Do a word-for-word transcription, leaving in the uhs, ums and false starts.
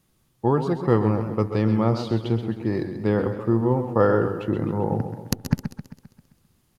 Or its equivalent, but they must certificate their approval prior to enroll.